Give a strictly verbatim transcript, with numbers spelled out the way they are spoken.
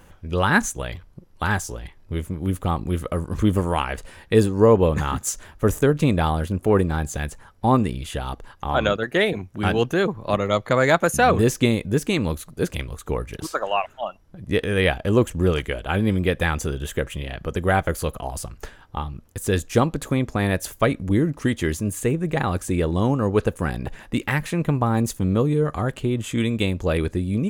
Lastly, lastly, we've we've come we've uh, we've arrived is Robonauts for thirteen dollars and forty-nine cents on the eShop. Um, Another game we uh, will do on an upcoming episode. This game this game looks this game looks gorgeous. It looks like a lot of fun. Yeah, yeah, it looks really good. I didn't even get down to the description yet, but the graphics look awesome. Um, it says, jump between planets, fight weird creatures, and save the galaxy alone or with a friend. The action combines familiar arcade shooting gameplay with a unique